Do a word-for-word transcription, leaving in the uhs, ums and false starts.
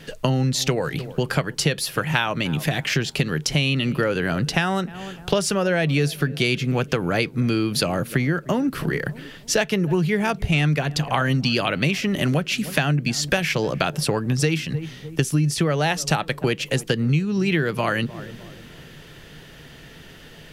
own story. We'll cover tips for how manufacturers can retain and grow their own talent, plus some other ideas for gauging what the right moves are for your own career. Second, we'll hear how Pam got to R and D automation and what she found to be special about this organization. This leads to our last topic, which, as the new leader of R and D,